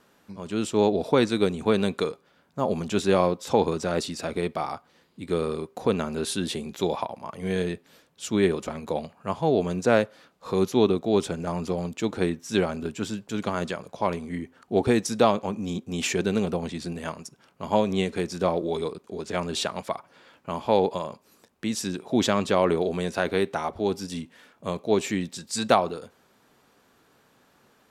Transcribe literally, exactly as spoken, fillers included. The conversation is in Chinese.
哦，就是说我会这个，你会那个，那我们就是要凑合在一起，才可以把一个困难的事情做好嘛。因为术业有专攻，然后我们在合作的过程当中，就可以自然的，就是就是刚才讲的跨领域，我可以知道哦，你你学的那个东西是那样子，然后你也可以知道我有我这样的想法，然后呃彼此互相交流，我们也才可以打破自己呃过去只知道的